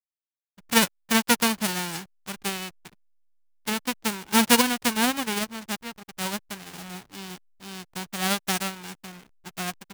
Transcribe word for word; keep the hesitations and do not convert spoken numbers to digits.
Creo, creo que congelada, porque creo que quem- aunque bueno, quemado morirías más rápido porque tu agua es con helado y, y congelado tarda más en apagarse